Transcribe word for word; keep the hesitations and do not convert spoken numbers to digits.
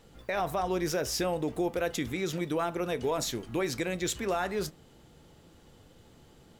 É a valorização do cooperativismo e do agronegócio, dois grandes pilares